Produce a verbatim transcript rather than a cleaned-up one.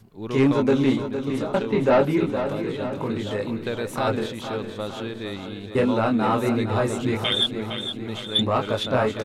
ಕೇಂದ್ರದಲ್ಲಿ ಅತಿ ದಾದಿ ಎಲ್ಲ ನಾವೇ ನಿಭಾಯಿಸಬೇಕು. ತುಂಬಾ ಕಷ್ಟ ಆಯ್ತು.